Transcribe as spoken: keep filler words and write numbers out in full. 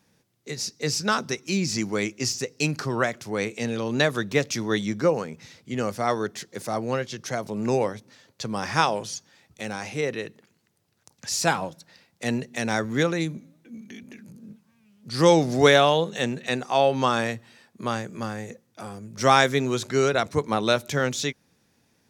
It's it's not the easy way, it's the incorrect way, and it'll never get you where you're going. You know, if I were if I wanted to travel north to my house and I headed south and and I really drove well and, and all my my my um, driving was good, I put my left turn signal